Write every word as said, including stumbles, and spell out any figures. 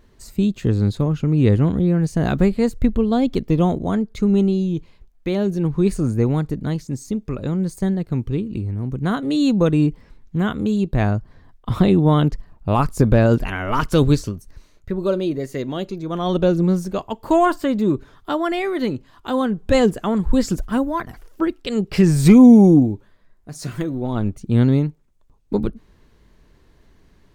features on social media. I don't really understand. But I guess people like it. They don't want too many bells and whistles. They want it nice and simple. I understand that completely, you know. But not me, buddy. Not me, pal. I want lots of bells and lots of whistles. People go to me, they say, Michael, do you want all the bells and whistles? I go, of course I do. I want everything. I want bells. I want whistles. I want a freaking kazoo. That's what I want. You know what I mean? But, but